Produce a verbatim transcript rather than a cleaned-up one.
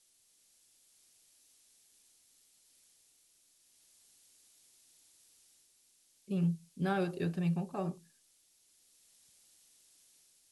Sim. Não, eu, eu também concordo.